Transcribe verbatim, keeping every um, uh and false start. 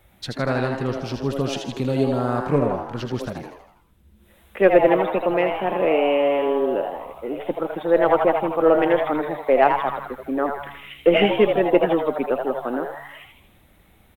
sacar adelante los presupuestos y que no haya una prórroga presupuestaria? Creo que tenemos que comenzar el, ese proceso de negociación por lo menos con esa esperanza, porque si no, siempre empiezas un poquito flojo, ¿no?